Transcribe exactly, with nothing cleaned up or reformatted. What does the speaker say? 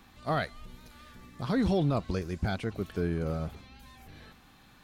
All right. How are you holding up lately, Patrick, with the uh,